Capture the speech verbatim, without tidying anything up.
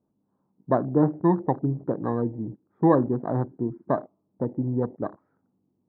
But there's no stopping technology, so I guess I have to start packing earplugs.